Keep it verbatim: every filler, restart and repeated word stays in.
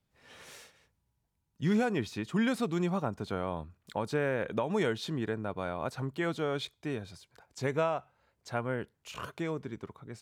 유현일 씨, 졸려서 눈이 확 안 떠져요. 어제 너무 열심히 일했나 봐요. 아, 잠 깨워줘요 식디 하셨습니다. 제가 잠을 쫙 깨워드리도록 하겠습니다.